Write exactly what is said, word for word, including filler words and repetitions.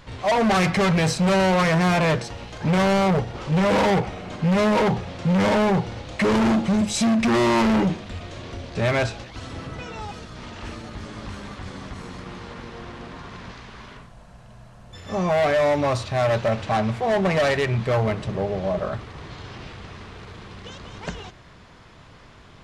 Oh my goodness, no, I had it! No, no, no, no! Go, Poopsie, go! Damn it. Oh, I almost had it that time. If only I didn't go into the water.